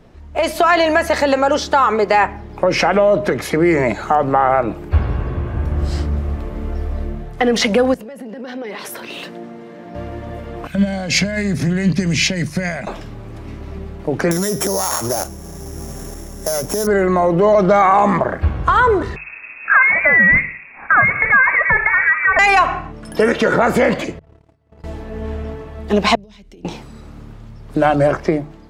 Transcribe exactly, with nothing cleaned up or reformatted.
ايه السؤال المسخ اللي ملوش طعم ده؟ خش على اوضتك سيبيني اقعد مع هلا. انا مش هتجوز مازن ده مهما يحصل. انا شايف اللي انت مش شايفاه، وكلمتي واحده، اعتبر الموضوع ده امر. امر؟ ايوه قلت لك خلاص. انت انا بحب واحد تاني. نعم يا اختي.